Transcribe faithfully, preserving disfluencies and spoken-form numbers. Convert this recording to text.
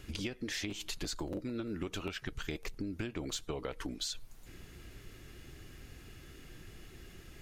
privilegierten Schicht des gehobenen, lutherisch geprägten Bildungsbürgertums.